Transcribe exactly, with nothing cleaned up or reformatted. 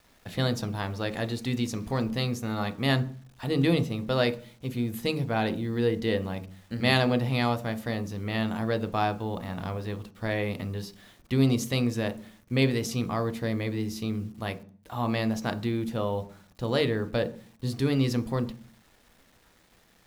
feeling sometimes. Like, I just do these important things, and then like, man, I didn't do anything. But like, if you think about it, you really did. Like, mm-hmm. man, I went to hang out with my friends, and man, I read the Bible, and I was able to pray, and just doing these things that maybe they seem arbitrary, maybe they seem like, oh man, that's not due till till later, but just doing these important